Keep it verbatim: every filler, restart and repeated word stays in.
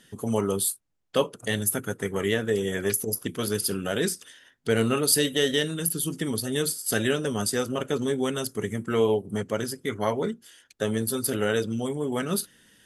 como los top en esta categoría de, de estos tipos de celulares, pero no lo sé, ya, ya en estos últimos años salieron demasiadas marcas muy buenas, por ejemplo, me parece que Huawei también son celulares muy, muy buenos.